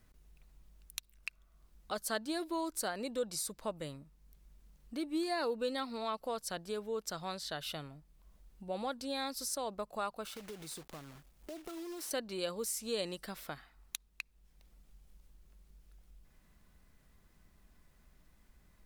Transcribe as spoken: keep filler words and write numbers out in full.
Ɔtadeɛ Volta ne do di supɔ bɛn. De biara a wobenya ho akɔ Ɔtadeɛ Volta hɔ nhyɛhwɛ no, bɔ mmɔden ara nso sɛ wobɛkɔ akɔhwɛ do di supɔ no. Wobɛhunu sɛdeɛ ɛhɔ si yɛ ani kafa.